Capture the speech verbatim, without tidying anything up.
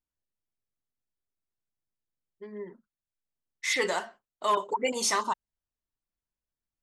嗯，是的，哦，我跟你想法。